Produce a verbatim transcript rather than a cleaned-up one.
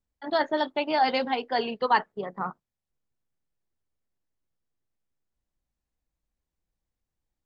तो ऐसा लगता है कि अरे भाई कल ही तो बात किया था।